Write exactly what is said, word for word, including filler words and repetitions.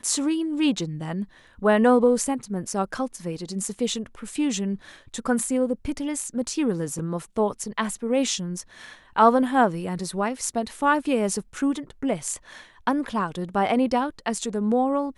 serene region, then, where noble sentiments are cultivated in sufficient profusion to conceal the pitiless materialism of thoughts and aspirations, Alvan Hervey and his wife spent five years of prudent bliss, unclouded by any doubt as to the moral